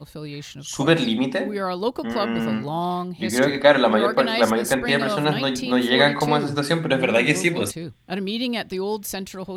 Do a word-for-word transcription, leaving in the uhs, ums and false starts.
affiliation. Súper límite. We are a local club mm. with a long history. Yo creo que, claro, la mayor, la mayor cantidad de personas no, no llegan como a esa situación, pero es verdad que sí, pues. At a meeting at the old Central